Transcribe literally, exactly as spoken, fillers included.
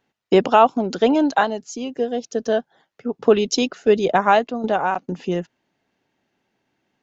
Wir brauchen dringend eine zielgerichtete Politik für die Erhaltung der Artenvielfalt.